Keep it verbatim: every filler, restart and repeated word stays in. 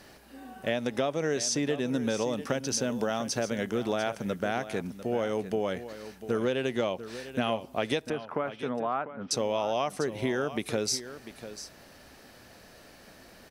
And the governor is seated in the middle, and Prentice M. Brown's having a good laugh in the back, and boy, oh boy, they're ready to go. Now, I get this question a lot, and so I'll offer it here because